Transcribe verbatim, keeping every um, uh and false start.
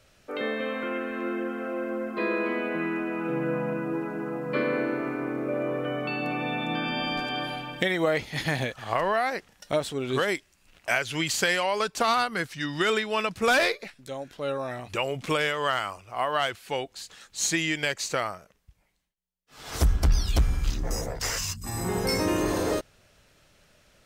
Anyway. All right. That's what it is. Great. As we say all the time, if you really want to play, don't play around. Don't play around. All right, folks. See you next time.